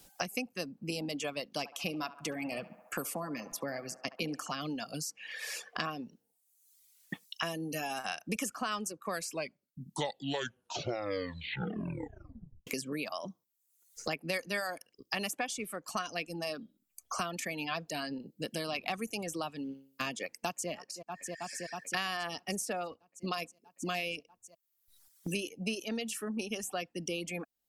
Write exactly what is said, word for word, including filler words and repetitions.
I think the the image of it like came up during a performance where I was in Clown Nose. Um, and uh, because clowns, of course, like, got like clowns is real. Like there, there are, and especially for clown, like in the clown training I've done, that they're like, everything is love and magic. That's it. That's it. That's it. That's it. That's it. Uh, and so my, my, the, the image for me is like the daydream.